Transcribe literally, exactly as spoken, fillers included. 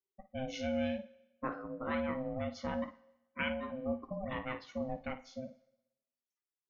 J'ai par Brian Wilson aime beaucoup la version de Taxi.